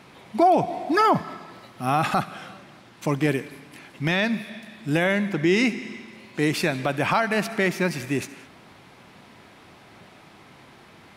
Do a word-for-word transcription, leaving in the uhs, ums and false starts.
Go. No. Ah, forget it. Men, learn to be patient. But the hardest patience is this.